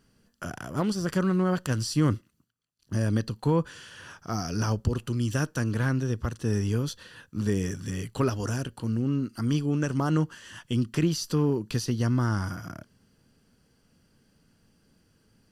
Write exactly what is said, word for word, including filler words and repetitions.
uh, vamos a sacar una nueva canción. Uh, me tocó uh, la oportunidad tan grande de parte de Dios de, de colaborar con un amigo, un hermano en Cristo que se llama